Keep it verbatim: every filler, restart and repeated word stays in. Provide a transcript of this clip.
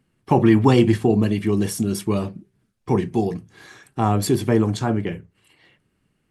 probably way before many of your listeners were probably born. Um, so it's a very long time ago.